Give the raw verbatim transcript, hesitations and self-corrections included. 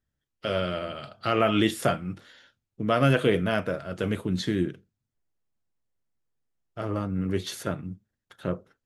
เอ่ออารันลิสสันคุณบ้านน่าจะเคยเห็นหน้าแต่อาจจะไม่คุ้นชื่ออารันริชสันครับ